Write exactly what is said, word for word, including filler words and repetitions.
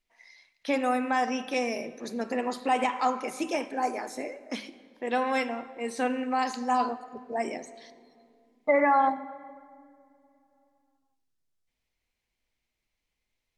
que no en Madrid, que pues no tenemos playa, aunque sí que hay playas, ¿eh? Pero bueno, eh, son más lagos que playas. Pero